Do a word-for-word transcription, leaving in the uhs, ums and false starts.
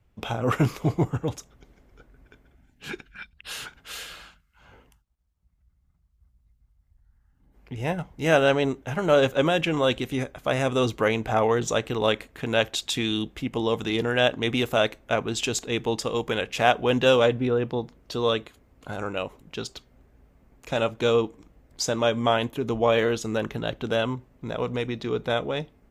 power in the world. Yeah, yeah. I mean, I don't know. If imagine like if you if I have those brain powers, I could like connect to people over the internet. Maybe if I I was just able to open a chat window, I'd be able to like I don't know, just kind of go send my mind through the wires and then connect to them, and that would maybe do it that way.